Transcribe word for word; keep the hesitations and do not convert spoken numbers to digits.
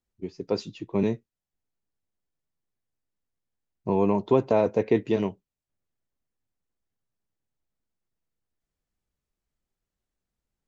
Je ne sais pas si tu connais. Roland, toi, tu as, quel piano?